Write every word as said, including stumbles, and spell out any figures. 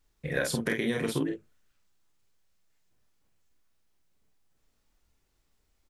¿Me das un pequeño resumen?